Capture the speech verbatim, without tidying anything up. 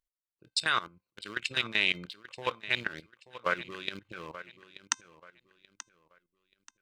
The town was originally named Port Henry by William Hill.